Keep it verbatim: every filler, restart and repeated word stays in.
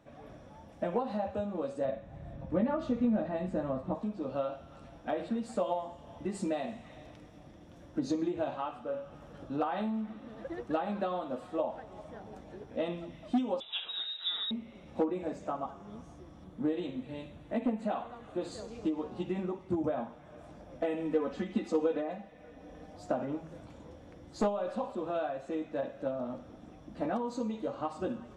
And what happened was that when I was shaking her hands and I was talking to her, I actually saw this man, presumably her husband, lying, lying down on the floor. And he was holding her stomach, really in pain. I can tell, because he, he didn't look too well. And there were three kids over there, studying. So I talked to her, I said that, uh, can I also meet your husband?